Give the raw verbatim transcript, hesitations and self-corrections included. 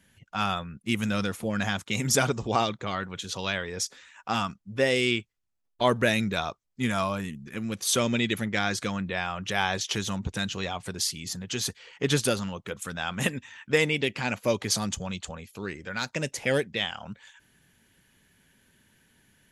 um, even though they're four and a half games out of the wild card, which is hilarious. Um, they are banged up, you know, and with so many different guys going down, Jazz, Chisholm potentially out for the season, it just it just doesn't look good for them, and they need to kind of focus on twenty twenty-three. They're not going to tear it down,